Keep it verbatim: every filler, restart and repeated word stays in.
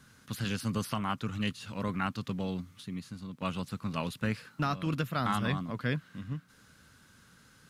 V podstate, že som dostal na Tour hneď o rok na to, to bol, si myslím, som to považoval celkom za úspech. Na Tour de France, áno, hej? Áno. Okay. Uh-huh.